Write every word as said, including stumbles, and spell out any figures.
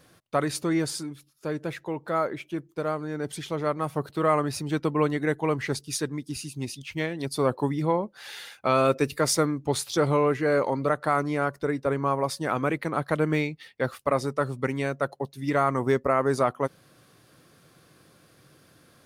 Tady stojí, tady ta školka, ještě teda mě nepřišla žádná faktura, ale myslím, že to bylo někde kolem šest sedm tisíc měsíčně, něco takového. Teďka jsem postřehl, že Ondra Kánia, který tady má vlastně American Academy, jak v Praze, tak v Brně, tak otvírá nově právě základ